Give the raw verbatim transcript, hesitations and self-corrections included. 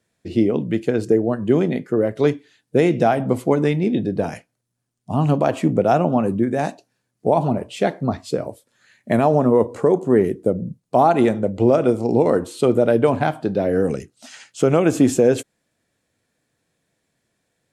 healed because they weren't doing it correctly. They died before they needed to die. I don't know about you, but I don't want to do that. Well, I want to check myself, and I want to appropriate the body and the blood of the Lord so that I don't have to die early. So notice he says,